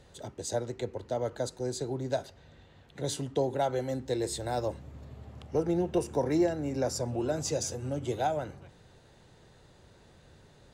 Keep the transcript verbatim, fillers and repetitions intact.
a pesar de que portaba casco de seguridad, resultó gravemente lesionado. Los minutos corrían y las ambulancias no llegaban.